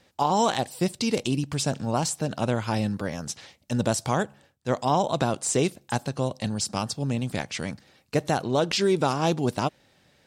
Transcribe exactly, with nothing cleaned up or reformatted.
All at fifty to eighty percent less than other high-end brands. And the best part? They're all about safe, ethical, and responsible manufacturing. Get that luxury vibe without...